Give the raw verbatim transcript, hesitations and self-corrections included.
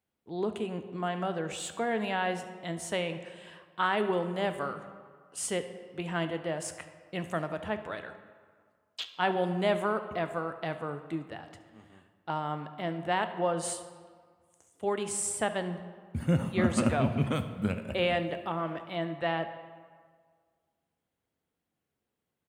looking my mother square in the eyes and saying, I will never sit behind a desk in front of a typewriter. I will never, ever, ever do that. Mm-hmm. Um, and that was forty-seven years ago. and um, and that